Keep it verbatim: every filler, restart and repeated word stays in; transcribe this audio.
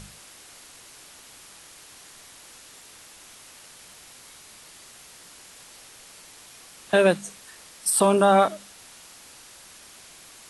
Evet. Sonra